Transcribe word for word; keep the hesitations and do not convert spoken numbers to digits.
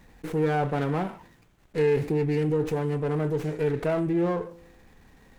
Fui a Panamá, eh, estuve viviendo ocho años en Panamá, entonces el cambio